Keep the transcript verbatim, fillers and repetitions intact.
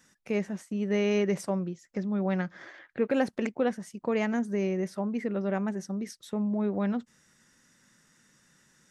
que es así de, de zombies, que es muy buena. Creo que las películas así coreanas de, de zombies y los dramas de zombies son muy buenos.